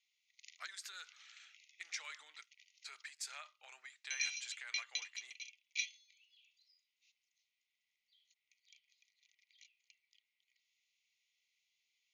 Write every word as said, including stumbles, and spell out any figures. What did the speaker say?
I used to enjoy going to, to Pizza Hut on a weekday and just getting like all you can eat.